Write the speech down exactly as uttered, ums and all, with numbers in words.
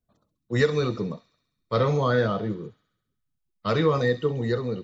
ഉയർന്നു നിൽക്കുന്ന പരമമായ അറിവ് അറിവാണ് ഏറ്റവും ഉയർന്നു നിൽക്കുന്നത്.